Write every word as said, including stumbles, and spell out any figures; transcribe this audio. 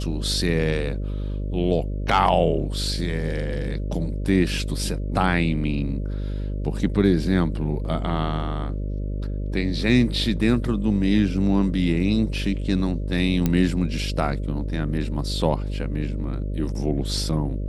se é local, se é contexto, se é timing. Porque, por exemplo, a, a, tem gente dentro do mesmo ambiente que não tem o mesmo destaque, não tem a mesma sorte, a mesma evolução.